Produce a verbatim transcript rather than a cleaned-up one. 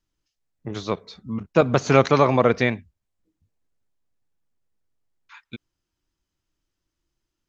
بالظبط. طب بس لو اتلدغ مرتين؟